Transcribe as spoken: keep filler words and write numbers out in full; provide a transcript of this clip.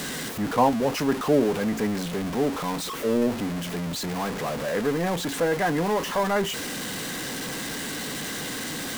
You can't watch or record anything that's being broadcast or use V M C iPlayer, but everything else is fair game. You want to watch Coronation?